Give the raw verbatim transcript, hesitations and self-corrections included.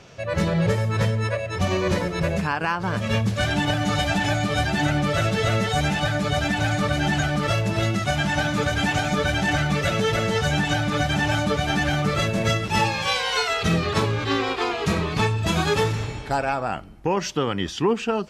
Karavan. Karavan. Poštovani slušalci,